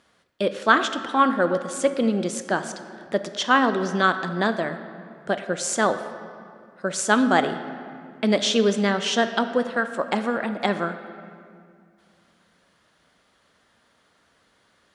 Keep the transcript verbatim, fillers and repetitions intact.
It flashed upon her with a sickening disgust that the child was not another, but herself, her somebody, and that she was now shut up with her forever and ever.